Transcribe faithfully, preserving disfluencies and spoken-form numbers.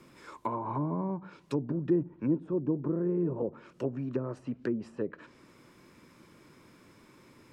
Aha, to bude něco dobrého, povídá si pejsek.